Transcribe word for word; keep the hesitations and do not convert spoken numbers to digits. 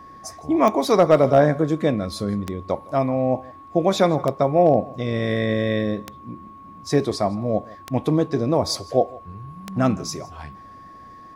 今こそだから大学受験なんです、そういう意味で言うと。あの、保護者の方も、えー、生徒さんも求めてるのはそこなんですよ。はい。